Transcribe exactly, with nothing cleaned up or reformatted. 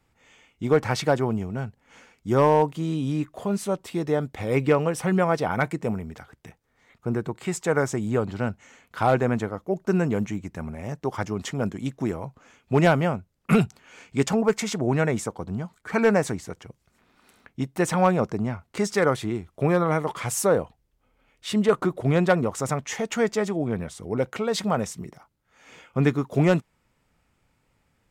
이걸 다시 가져온 이유는 여기 이 콘서트에 대한 배경을 설명하지 않았기 때문입니다. 그때. 그런데 또 키스 자렛의 이 연주는 가을 되면 제가 꼭 듣는 연주이기 때문에 또 가져온 측면도 있고요. 뭐냐면 이게 천구백칠십오 년에 있었거든요. 쾰른에서 있었죠. 이때 상황이 어땠냐? 키스 자렛이 공연을 하러 갔어요. 심지어 그 공연장 역사상 최초의 재즈 공연이었어. 원래 클래식만 했습니다. 그런데 그 공연